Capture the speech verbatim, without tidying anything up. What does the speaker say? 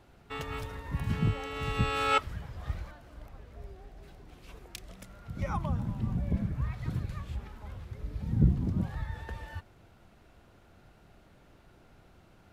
Yeah, man.